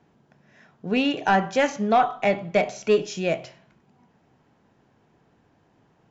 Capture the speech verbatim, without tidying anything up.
We are just not at that stage yet.